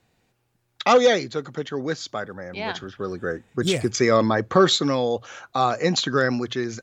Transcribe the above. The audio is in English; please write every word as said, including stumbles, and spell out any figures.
Oh, yeah. He took a picture with Spider-Man, yeah. which was really great, which yeah. you could see on my personal uh, Instagram, which is